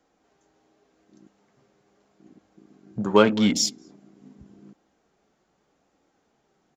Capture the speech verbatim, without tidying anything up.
два гис